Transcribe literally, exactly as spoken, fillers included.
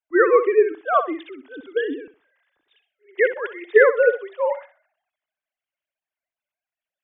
We're located in southeastern Pennsylvania. We get more details as we talk.